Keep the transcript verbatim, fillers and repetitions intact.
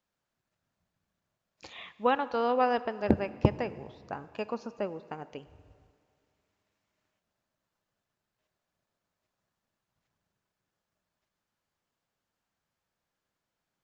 Bueno, todo va a depender de qué te gustan, qué cosas te gustan a ti.